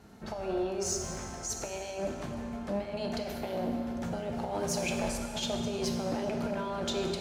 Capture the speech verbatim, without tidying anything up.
employees spanning many different clinical and surgical specialties, from endocrinology to